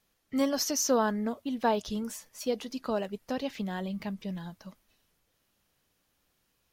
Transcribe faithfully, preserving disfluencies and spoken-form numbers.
Nello stesso anno il Vikings si aggiudicò la vittoria finale in campionato.